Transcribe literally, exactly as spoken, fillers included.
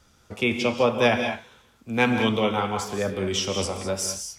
a két csapat, de nem gondolnám azt, hogy ebből is sorozat lesz.